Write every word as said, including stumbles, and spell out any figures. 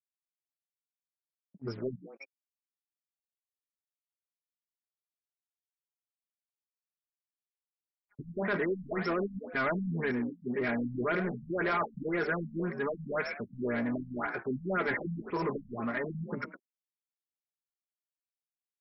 بالضبط. أعتقد إيه عايز أقول لك كمان إن ال- يعني المبرمج هو ليه عقلية زي ما بتقول دماغ واسعة كده، يعني ما- كلنا بنحب الشغل بره، مع إن ممكن